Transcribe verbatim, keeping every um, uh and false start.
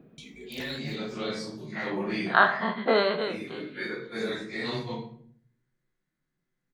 Y el, y el otro es un poquito aburrido. Ajá. Y, pero, pero el que, ojo,